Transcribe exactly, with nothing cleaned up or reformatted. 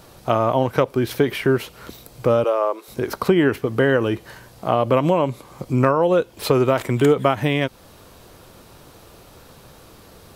uh, on a couple of these fixtures, but um, it clears but barely. Uh, but I'm going to knurl it so that I can do it by hand.